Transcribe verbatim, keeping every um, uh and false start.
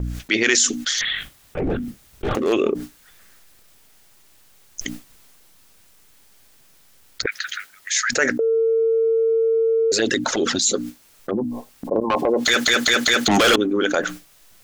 بيهرسوا. مش محتاج زي تك فوق في السما. تمام؟ ما فضل طيب طيب طيب طيب موبايلك وتجيب لك عجوة.